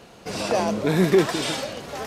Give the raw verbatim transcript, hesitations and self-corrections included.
Chato.